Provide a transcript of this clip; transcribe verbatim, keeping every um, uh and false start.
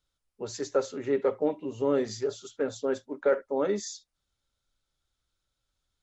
você está sujeito a contusões e a suspensões por cartões.